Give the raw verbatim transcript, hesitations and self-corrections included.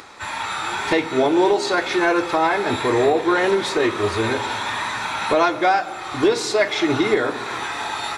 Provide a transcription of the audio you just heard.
Take one little section at a time and put all brand new staples in it. But I've got this section here